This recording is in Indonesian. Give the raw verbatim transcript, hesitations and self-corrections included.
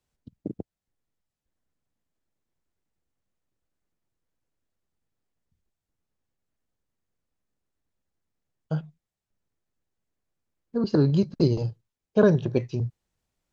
Ah, kan bisa begitu ya. Keren tuh kucing.